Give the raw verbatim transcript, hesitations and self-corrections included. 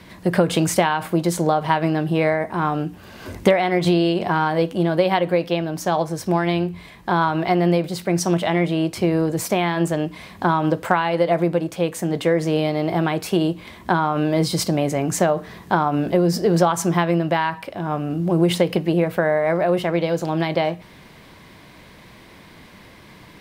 the coaching staff. We just love having them here. Um, their energy, uh, they, you know, they had a great game themselves this morning, um, and then they just bring so much energy to the stands, and um, the pride that everybody takes in the jersey and in M I T um, is just amazing. So um, it was it was awesome having them back. Um, we wish they could be here for. I wish every day was Alumni Day.